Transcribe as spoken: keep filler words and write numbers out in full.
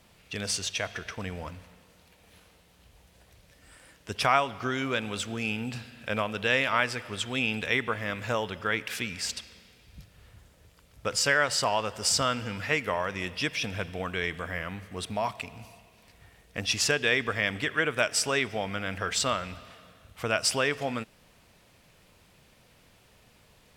Genesis chapter twenty-one. The child grew and was weaned, and on the day Isaac was weaned, Abraham held a great feast. But Sarah saw that the son whom Hagar, the Egyptian, had borne to Abraham was mocking. And she said to Abraham, "Get rid of that slave woman and her son, for that slave woman